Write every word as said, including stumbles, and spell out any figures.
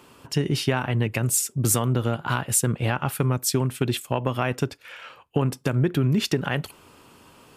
hatte ich ja eine ganz besondere A S M R-Affirmation für dich vorbereitet. Und damit du nicht den Eindruck